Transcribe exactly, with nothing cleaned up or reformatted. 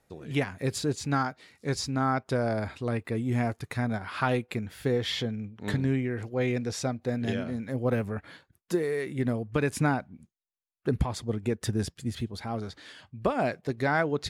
Yeah, it's it's not it's not uh, like uh, you have to kind of hike and fish and mm. canoe your way into something and, yeah. and, and whatever, you know. But it's not impossible to get to this these people's houses. But the guy will